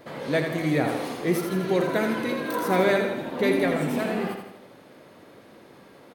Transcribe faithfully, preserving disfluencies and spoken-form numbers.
la actividad. Es importante saber que hay que avanzar en